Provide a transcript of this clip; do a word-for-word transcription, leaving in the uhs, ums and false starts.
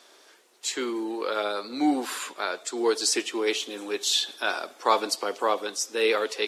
to uh, move uh, towards a situation in which, uh, province by province, they are taking